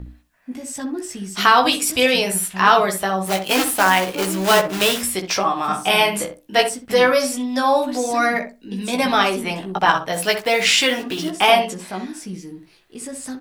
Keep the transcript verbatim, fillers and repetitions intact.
The summer season. How we experience ourselves, like inside, is what makes it trauma. And like there is no more minimizing about this. Like there shouldn't be. And the summer season is a